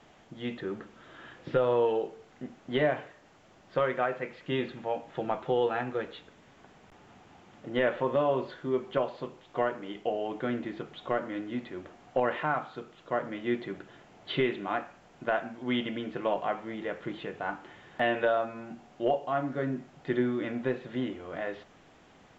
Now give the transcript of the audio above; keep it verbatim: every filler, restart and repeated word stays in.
YouTube. So yeah, sorry guys, excuse for, for my poor language. And yeah, for those who have just subscribed me or going to subscribe me on YouTube or have subscribed me on YouTube, cheers mate, that really means a lot. I really appreciate that. And um, what I'm going to do in this video is